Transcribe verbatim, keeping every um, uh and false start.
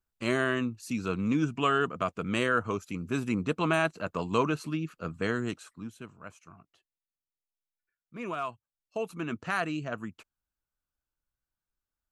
Aaron sees a news blurb about the mayor hosting visiting diplomats at the Lotus Leaf, a very exclusive restaurant. Meanwhile, Holtzman and Patty have returned